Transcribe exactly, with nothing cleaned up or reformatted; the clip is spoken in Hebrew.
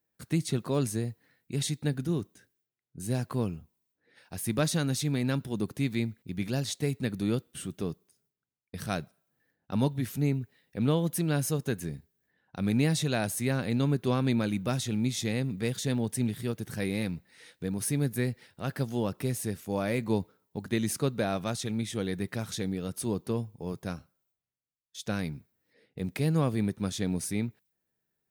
בתחתית של כל זה יש התנגדות. זה הכל. הסיבה שאנשים אינם פרודוקטיביים היא בגלל שתי התנגדויות פשוטות. אחד, עמוק בפנים הם לא רוצים לעשות את זה. המניע של העשייה אינו מתואם עם הליבה של מי שהם ואיך שהם רוצים לחיות את חייהם, והם עושים את זה רק עבור הכסף או האגו, או כדי לזכות באהבה של מישהו על ידי כך שהם ירצו אותו או אותה. שתיים, הם כן אוהבים את מה שהם עושים,